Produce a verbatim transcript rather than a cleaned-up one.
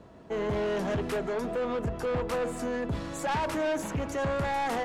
हर कदम पे मुझको बस साथ उसके चलना है।